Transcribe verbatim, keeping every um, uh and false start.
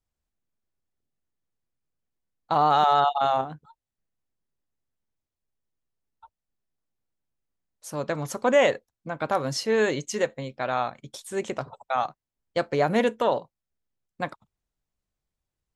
ああ、そう、でもそこで、なんか多分週いちでもいいから生き続けた方が、やっぱやめると、なんか